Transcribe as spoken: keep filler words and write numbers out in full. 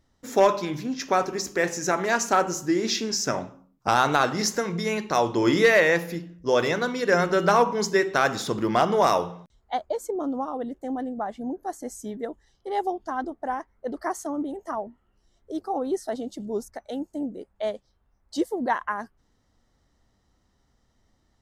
foca em vinte e quatro espécies ameaçadas de extinção. A analista ambiental do I E F, Lorena Miranda, dá alguns detalhes sobre o manual. Esse manual ele tem uma linguagem muito acessível, ele é voltado para educação ambiental. E com isso a gente busca entender, é, divulgar a